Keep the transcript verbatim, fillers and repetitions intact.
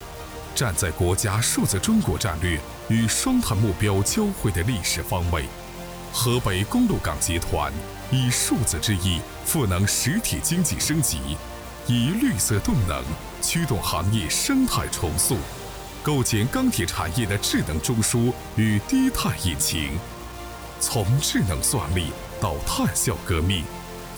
站在国家数字中国战略与双碳目标交汇的历史方位，河北公路港集团以数字之翼赋能实体经济升级，以绿色动能驱动行业生态重塑，构建钢铁产业的智能中枢与低碳引擎。从智能算力到碳效革命，